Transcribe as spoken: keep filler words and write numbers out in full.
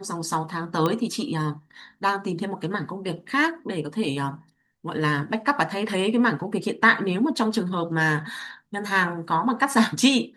Trong sáu tháng tới thì chị à, đang tìm thêm một cái mảng công việc khác để có thể à, gọi là backup và thay thế cái mảng công việc hiện tại nếu mà trong trường hợp mà ngân hàng có mà cắt giảm chị.